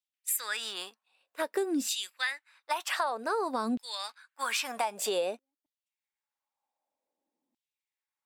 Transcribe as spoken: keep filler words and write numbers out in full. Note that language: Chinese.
所以他更喜欢来吵闹王国过圣诞节。